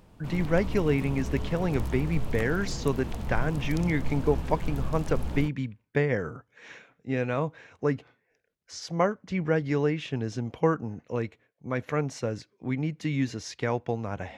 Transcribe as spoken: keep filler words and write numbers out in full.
Deregulating is the killing of baby bears so that Don Junior can go fucking hunt a baby bear. You know? Like, smart deregulation is important. Like, my friend says, we need to use a scalpel, not a